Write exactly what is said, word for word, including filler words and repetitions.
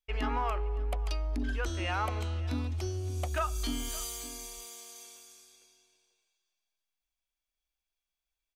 Mi amor, yo te amo. Go.